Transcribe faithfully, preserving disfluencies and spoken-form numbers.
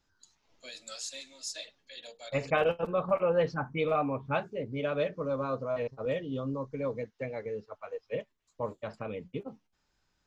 Pues no sé, no sé, pero para... Es que a lo mejor lo desactivamos antes. Mira, a ver, prueba otra vez. A ver, yo no creo que tenga que desaparecer, porque ya está metido.